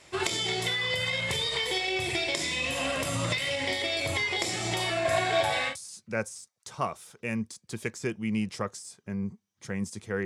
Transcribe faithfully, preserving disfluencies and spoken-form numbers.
That's tough, and to fix it, we need trucks and trains to carry